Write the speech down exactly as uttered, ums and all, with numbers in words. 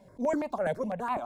อ้วนไม่ตอแหลพูดมาได้เหรอ